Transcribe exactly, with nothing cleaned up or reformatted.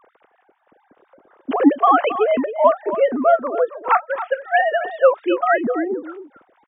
Once again, once again, mother was Doctor Soprano, Sophie Idol.